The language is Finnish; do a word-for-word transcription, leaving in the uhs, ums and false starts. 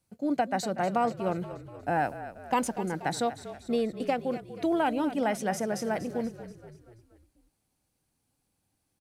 kuntataso tai valtion, äh, kansakunnan taso, niin ikään kuin tullaan jonkinlaisilla sellaisilla niin kuin